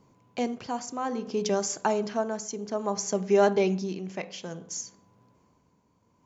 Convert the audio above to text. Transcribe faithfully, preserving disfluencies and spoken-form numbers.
And plasma leakages are in turn a symptom of severe dengue infections.